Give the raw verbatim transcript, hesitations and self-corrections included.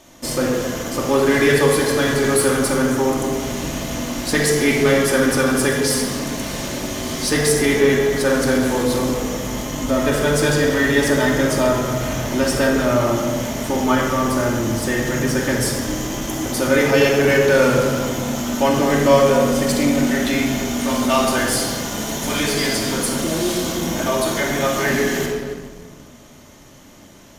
Suppose radius of six nine zero seven seven four, six eight nine seven seven six, six eight eight seven seven four. So the differences in radius and angles are less than uh, four microns and say twenty seconds. It's a very high accurate uh, quantum dot uh, sixteen hundred G from Carl Zeiss, fully C N C person, and also can be operated